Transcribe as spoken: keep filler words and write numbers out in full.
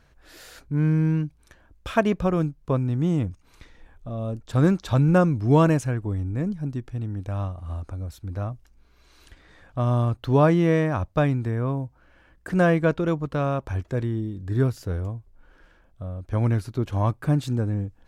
음, 팔이팔오 번님이 어, 저는 전남 무안에 살고 있는 현디 팬입니다. 아, 반갑습니다. 아, 두 아이의 아빠인데요. 큰아이가 또래보다 발달이 느렸어요. 어, 병원에서도 정확한 진단을